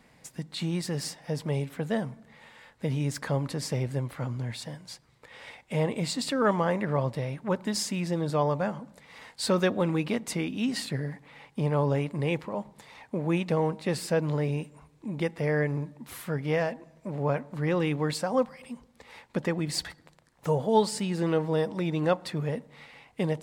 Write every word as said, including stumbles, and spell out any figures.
that Jesus has made for them, that he has come to save them from their sins. And it's just a reminder all day what this season is all about. So that when we get to Easter, you know, late in April, we don't just suddenly get there and forget what really we're celebrating, but that we've spent the whole season of Lent leading up to it in a